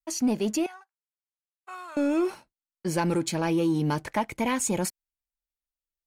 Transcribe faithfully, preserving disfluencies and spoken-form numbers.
Jsi neviděl? Mm. Zamručela její matka, která si roz...